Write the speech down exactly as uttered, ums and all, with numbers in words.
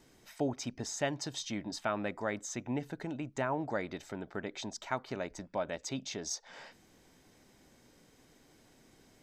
forty percent of students found their grades significantly downgraded from the predictions calculated by their teachers.